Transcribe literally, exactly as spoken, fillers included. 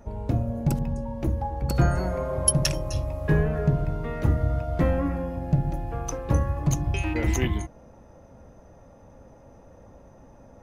Видим.